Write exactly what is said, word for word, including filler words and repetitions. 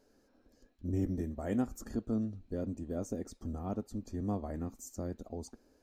Neben den Weihnachtskrippen werden diverse Exponate zum Thema Weihnachtszeit ausgestellt.